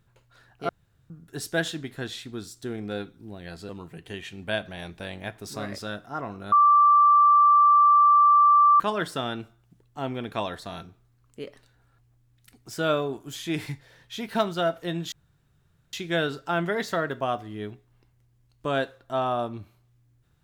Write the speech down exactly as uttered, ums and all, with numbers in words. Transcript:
Yeah. Uh, especially because she was doing the, like I said, summer vacation Batman thing at the sunset. Right. I don't know. Call her son. I'm going to call her son. Yeah. So she she comes up and she, she goes, I'm very sorry to bother you, but um,